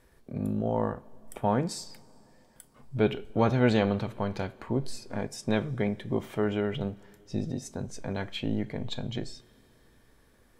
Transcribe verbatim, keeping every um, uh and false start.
more points, but whatever the amount of points I've put, uh, it's never going to go further than this distance, and actually you can change this.